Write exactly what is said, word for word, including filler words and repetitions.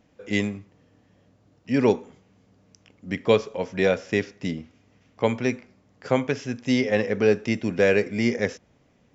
in Europe because of their safety, complexity and ability to directly